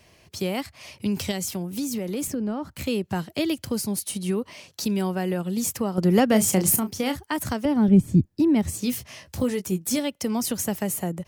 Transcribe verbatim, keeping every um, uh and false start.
Pierre, une création visuelle et sonore créée par Electroson Studio qui met en valeur l'histoire de l'abbatiale Saint-Pierre à travers un récit immersif projeté directement sur sa façade.